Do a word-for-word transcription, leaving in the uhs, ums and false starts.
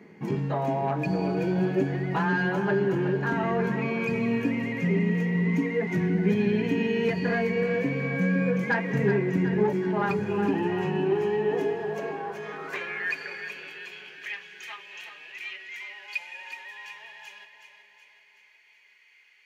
ตอนหนุ่มป่ามันเอาดีดีเตยตัดพวกคลำ